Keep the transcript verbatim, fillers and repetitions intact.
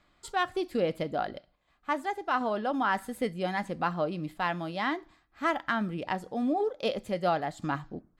خوشبختی تو اعتداله. حضرت بهاءالله مؤسس دیانت بهایی میفرمایند هر امری از امور اعتدالش محبوب.